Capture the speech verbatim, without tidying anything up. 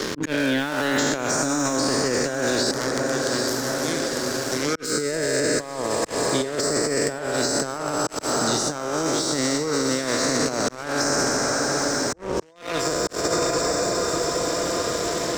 encaminhada a indicação ao secretário de Estado e ao secretário de Estado de Saúde, senhor Nelson Tavares,